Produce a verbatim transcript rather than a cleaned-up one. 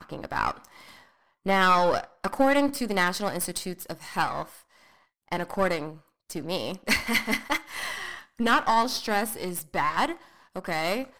talking about. Now, according to the National Institutes of Health, and according to me, not all stress is bad, okay?